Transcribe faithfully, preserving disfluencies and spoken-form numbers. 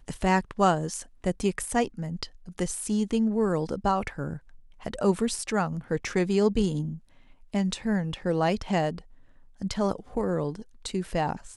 The fact was that the excitement of the seething world about her had overstrung her trivial being and turned her light head until it whirled too fast.